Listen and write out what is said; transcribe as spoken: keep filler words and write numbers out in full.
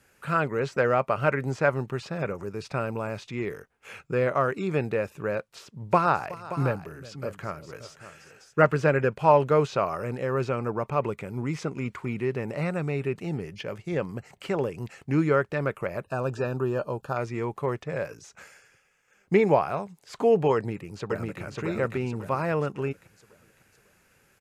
Congress, they're up one hundred seven percent over this time last year. There are even death threats by, by members, members of Congress. Of Congress. Representative Paul Gosar, an Arizona Republican, recently tweeted an animated image of him killing New York Democrat Alexandria Ocasio-Cortez. Meanwhile, school board meetings around the country are being violently